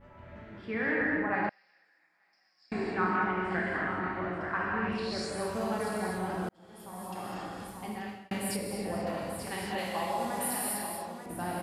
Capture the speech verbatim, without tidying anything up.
Here, what I do is not have any stretch marks on my clothes. I use their real clothes and then I stick to what it is. And I put it all over my stomach.